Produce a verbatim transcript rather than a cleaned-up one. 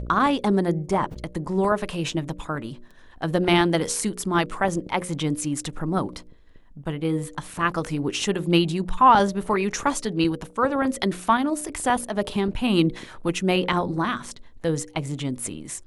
I am an adept at the glorification of the party, of the man that it suits my present exigencies to promote. But it is a faculty which should have made you pause before you trusted me with the furtherance and final success of a campaign which may outlast those exigencies.